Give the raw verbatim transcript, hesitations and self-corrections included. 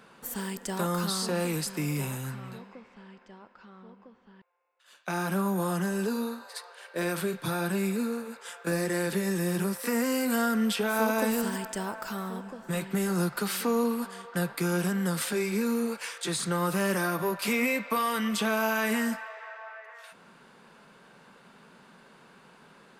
Don't say it's the end. I don't wanna lose every part of you, but every little thing I'm trying. Make me look a fool, not good enough for you. Just know that I will keep on trying.